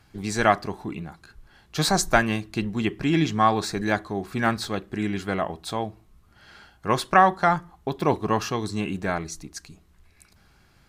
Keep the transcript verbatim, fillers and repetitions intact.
vyzerá trochu inak. Čo sa stane, keď bude príliš málo sedliakov financovať príliš veľa otcov? Rozprávka o troch grošoch znie idealisticky.